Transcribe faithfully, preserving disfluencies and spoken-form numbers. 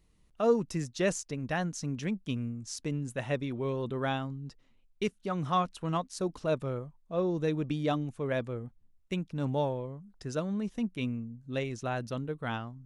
Oh, 'tis jesting, dancing, drinking, spins the heavy world around. If young hearts were not so clever, oh, they would be young forever. Think no more, 'tis only thinking lays lads underground.